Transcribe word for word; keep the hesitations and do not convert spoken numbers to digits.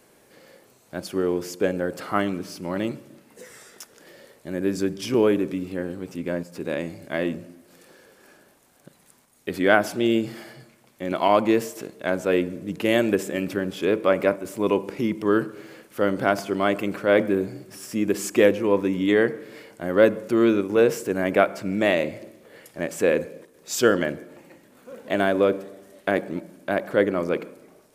That's where we'll spend our time this morning. And it is a joy to be here with you guys today. I, if you ask me, in August, as I began this internship, I got this little paper from Pastor Mike and Craig to see the schedule of the year. I read through the list, and I got to May, and it said, sermon. And I looked at, at Craig, and I was like,